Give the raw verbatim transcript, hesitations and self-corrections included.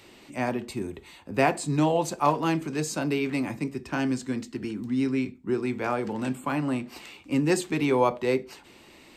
attitude. That's Noel's outline for this Sunday evening. I think the time is going to be really, really valuable. And then finally, in this video update,